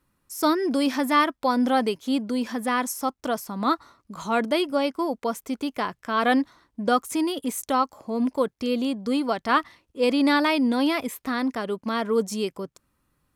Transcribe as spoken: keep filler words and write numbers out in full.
सन् दुई हजार पन्ध्रदेखि दुई हजार सत्रसम्म घट्दै गएको उपस्थितिका कारण दक्षिणी स्टकहोमको टेली दुईवटा एरिनालाई नयाँ स्थानका रूपमा रोजिएको थियो।